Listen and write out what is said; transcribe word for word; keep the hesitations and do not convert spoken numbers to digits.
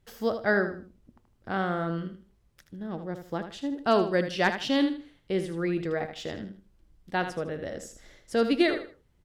or um, no, reflection. Oh, rejection is redirection. That's what it is. So if you get